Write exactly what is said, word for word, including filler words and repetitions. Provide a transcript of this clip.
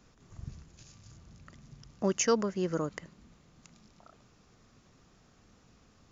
учеба в европе